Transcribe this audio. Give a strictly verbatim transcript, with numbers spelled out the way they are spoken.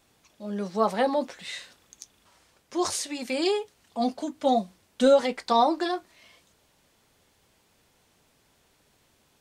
On ne le voit vraiment plus. Poursuivez en coupant deux rectangles